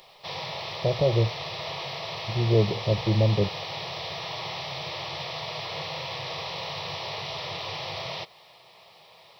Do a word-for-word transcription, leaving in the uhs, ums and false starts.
Whatever you would have remembered.